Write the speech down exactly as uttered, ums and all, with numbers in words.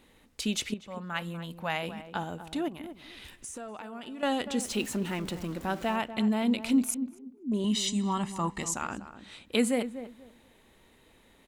teach people my unique way of doing it. So I want you to just take some time to think about that, and then consider the niche you want to focus on. Is it